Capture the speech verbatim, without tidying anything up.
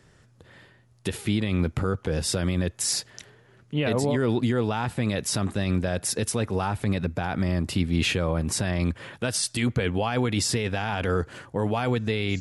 defeating the purpose. I mean, it's yeah, it's, well, you're you're laughing at something that's it's like laughing at the Batman T V show and saying that's stupid. Why would he say that, or or why would they